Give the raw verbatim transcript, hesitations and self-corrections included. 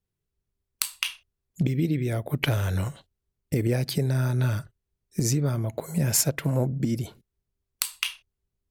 bibiri byakutaano ebya kinaana ziba amakumi asatu mu bbiri.